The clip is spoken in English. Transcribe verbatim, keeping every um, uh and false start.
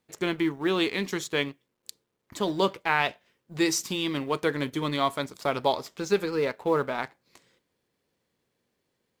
it's going to be really interesting to look at this team and what they're going to do on the offensive side of the ball, specifically at quarterback.